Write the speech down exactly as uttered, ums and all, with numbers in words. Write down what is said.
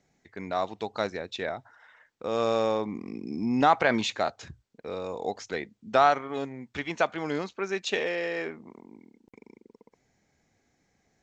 când a avut ocazia aceea, n-a prea mișcat Oxlade. Dar în privința primului unsprezece,